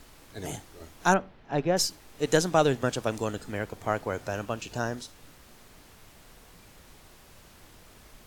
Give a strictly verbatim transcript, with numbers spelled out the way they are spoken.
Anyway, I don't. I guess it doesn't bother as much if I'm going to Comerica Park, where I've been a bunch of times.